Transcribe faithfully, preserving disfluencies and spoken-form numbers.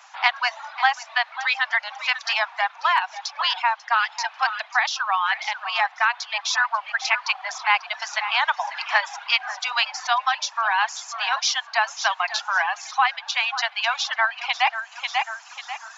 And with less than three hundred fifty of them left, we have got to put the pressure on, and we have got to make sure we're protecting this magnificent animal because it's doing so much for us. The ocean does so much for us. Climate change and the ocean are connected. Connect, connect.